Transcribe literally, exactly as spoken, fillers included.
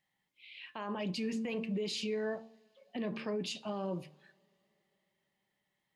Um, I do think this year an approach of